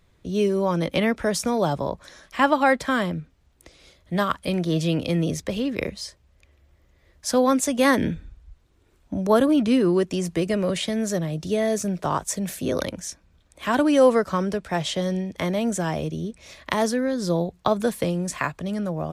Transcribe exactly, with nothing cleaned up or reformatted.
you, on an interpersonal level, have a hard time not engaging in these behaviors. So once again, what do we do with these big emotions and ideas and thoughts and feelings? How do we overcome depression and anxiety as a result of the things happening in the world